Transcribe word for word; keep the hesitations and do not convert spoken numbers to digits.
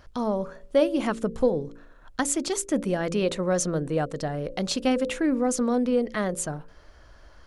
Oh, there you have the pull. I suggested the idea to Rosamond the other day, and she gave a true Rosamondian answer.